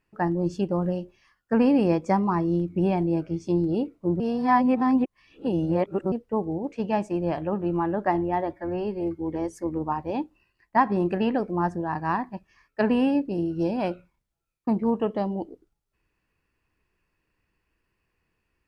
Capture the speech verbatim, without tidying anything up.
ကန်တွင်ရှိတော်တဲ့ကလေးတွေရဲ့ကျန်းမာရေးဘေးရန်တွေကင်းရှင်းရေးဝင်ပြီးရရေးတိုင်းရဲ့တို့ကိုထိခိုက်စေတဲ့အလုပ်တွေမှာလုပ်ကိုင်နေရတဲ့ကလေးတွေကိုလည်းဆိုလိုပါတယ်။ဒါပြင်ကလေးလုပ်သမားဆိုတာကကလေးတွေရဲ့ဖွံ့ဖြိုးတိုးတက်မှု